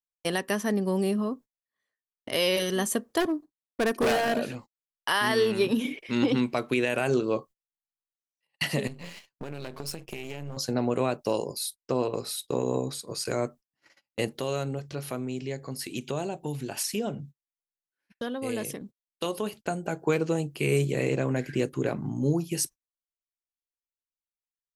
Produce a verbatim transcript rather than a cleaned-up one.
en la casa ningún hijo, eh, la aceptaron para cuidar claro. a alguien. Mm, para cuidar algo. Bueno, la cosa es que ella nos enamoró a todos, todos, todos, o sea, en toda nuestra familia y toda la población. Toda la población. Eh, todos están de acuerdo en que ella era una criatura muy especial.